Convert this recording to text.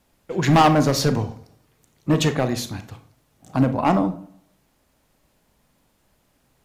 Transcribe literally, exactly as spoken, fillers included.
už máme za sebou. Nečekali jsme to. A nebo ano?